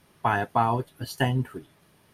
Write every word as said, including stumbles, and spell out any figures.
by about a century.